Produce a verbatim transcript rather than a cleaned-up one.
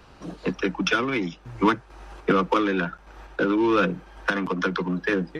este, escucharlo y, y bueno, evacuarle la, la duda y estar en contacto con ustedes.